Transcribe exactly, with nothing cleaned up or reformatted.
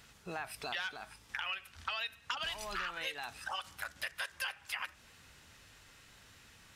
Left, left, yeah. left. I want it, I want it, I want it. All the way left.